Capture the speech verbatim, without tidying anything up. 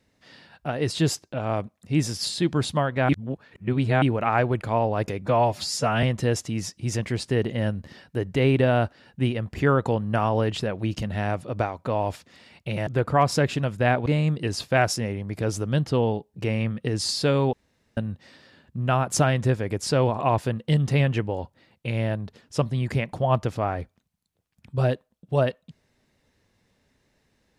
Uh, it's just, uh, he's a super smart guy. Do we have what I would call like a golf scientist? He's he's interested in the data, the empirical knowledge that we can have about golf. And the cross-section of that game is fascinating because the mental game is so not scientific. It's so often intangible and something you can't quantify. But what